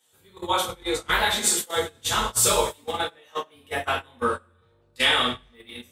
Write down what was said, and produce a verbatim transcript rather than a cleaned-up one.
people who watch my videos aren't actually subscribed to the channel. So if you want to help me get that number down, maybe